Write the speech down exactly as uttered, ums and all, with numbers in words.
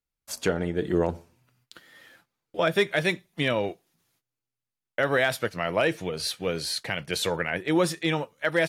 journey that you're on? Well, I think I think you know every aspect of my life was was kind of disorganized. It was you know every